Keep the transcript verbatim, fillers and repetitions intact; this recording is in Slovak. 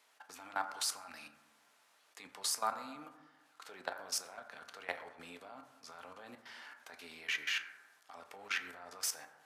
To znamená poslaný. Tým poslaným, ktorý dáva zrak a ktorý aj obmýva zároveň, tak je Ježiš. Ale používa zase